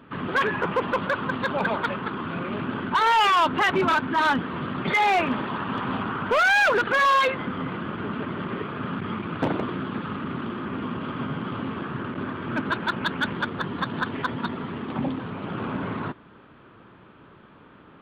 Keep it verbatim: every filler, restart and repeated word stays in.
Oh, Peppy Watson! James! Woo! The prize!